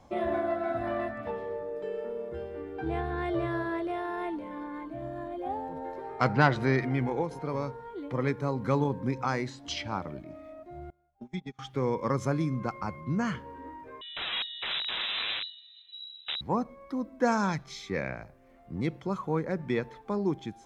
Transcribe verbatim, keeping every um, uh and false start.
Однажды мимо острова пролетал голодный аист Чарли. Увидев, что Розалинда одна, вот удача, неплохой обед получится.